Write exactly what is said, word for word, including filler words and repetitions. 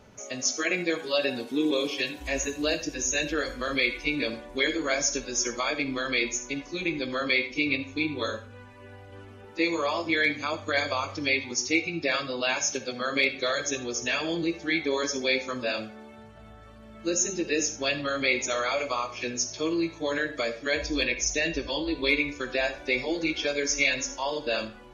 and spreading their blood in the blue ocean, as it led to the center of Mermaid Kingdom, where the rest of the surviving mermaids, including the Mermaid King and Queen, were. They were all hearing how Crab Octomade was taking down the last of the mermaid guards and was now only three doors away from them. Listen to this: when mermaids are out of options, totally cornered by threat to an extent of only waiting for death, they hold each other's hands, all of them.